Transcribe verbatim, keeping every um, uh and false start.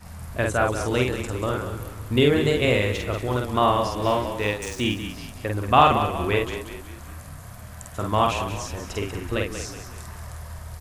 as I was later to learn, nearing the edge of one of Mars' long-dead steeds, in the bottom of which the Martians had taken place.